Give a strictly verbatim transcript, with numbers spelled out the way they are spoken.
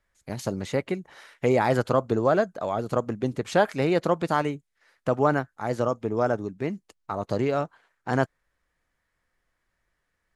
يحصل مشاكل. هي عايزه تربي الولد او عايزه تربي البنت بشكل هي اتربت عليه. طب وانا عايز اربي الولد والبنت على طريقه انا